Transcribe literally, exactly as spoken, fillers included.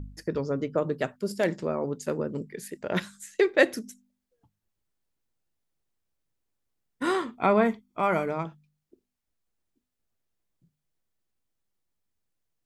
que dans un décor de carte postale, toi, en Haute-Savoie, donc c'est pas, c'est pas tout. Ah ouais? Oh là là.